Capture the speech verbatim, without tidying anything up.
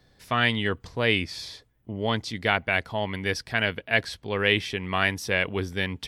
find your place once you got back home, and this kind of exploration mindset was then